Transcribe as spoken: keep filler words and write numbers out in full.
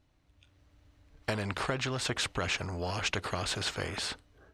An incredulous expression washed across his face.